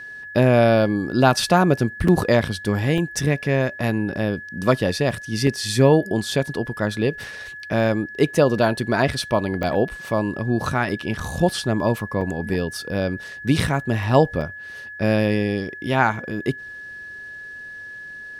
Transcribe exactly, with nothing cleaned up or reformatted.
Um, laat staan met een ploeg ergens doorheen trekken. En uh, wat jij zegt, je zit zo ontzettend op elkaars lip. Um, ik telde daar natuurlijk mijn eigen spanningen bij op. Van hoe ga ik in godsnaam overkomen op beeld? Um, wie gaat me helpen? Uh, ja, ik...